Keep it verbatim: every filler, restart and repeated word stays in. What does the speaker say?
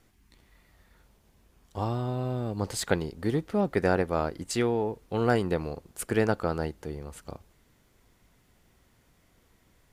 ああ、まあ確かにグループワークであれば一応オンラインでも作れなくはないと言いますか。